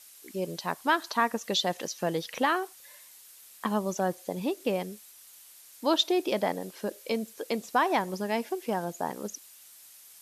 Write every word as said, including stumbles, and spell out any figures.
jeden Tag macht. Tagesgeschäft ist völlig klar. Aber wo soll es denn hingehen? Wo steht ihr denn in, in, in zwei Jahren? Muss doch gar nicht fünf Jahre sein. Wo,